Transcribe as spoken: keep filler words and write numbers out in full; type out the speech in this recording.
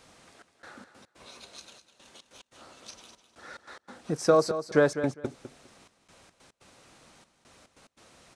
It's also interesting